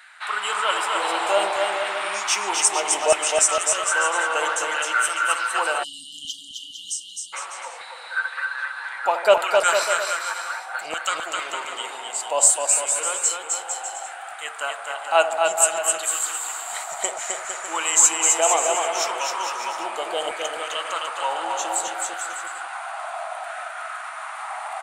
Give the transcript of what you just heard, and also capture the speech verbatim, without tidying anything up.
Продержались первый тайм, ничего не смогли вообще создать, дойти от поля. Пока только на таком уровне способны играть, это отбиться против более сильной команды. Вдруг какая-нибудь контратака получится.